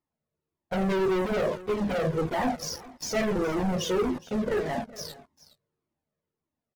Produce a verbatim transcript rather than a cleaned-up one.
El llaurador entre advocats sembla un ocell entre gats.